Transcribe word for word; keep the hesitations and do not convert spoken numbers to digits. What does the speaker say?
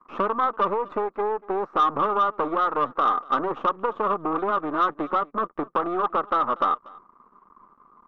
શર્મા કહે છે કે તે સાંભળવા તૈયાર રહેતા અને શબ્દશઃ બોલ્યા વિના ટીકાત્મક ટિપ્પણીઓ કરતા હતા.